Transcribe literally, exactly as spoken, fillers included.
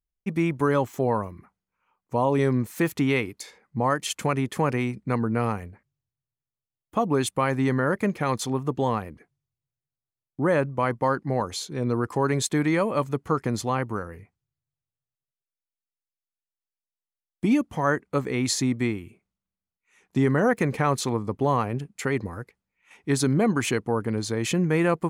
A B Braille Forum, Volume fifty-eight, March twenty twenty, Number nine. Published by the American Council of the Blind. Read by Bart Morse in the recording studio of the Perkins Library. Be a part of A C B. The American Council of the Blind, trademark, is a membership organization made up of